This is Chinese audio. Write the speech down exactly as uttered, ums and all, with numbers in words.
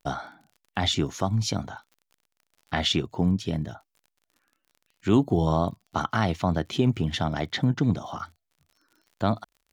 啊，爱是有方向的，爱是有空间的。如果把爱放在天平上来称重的话，当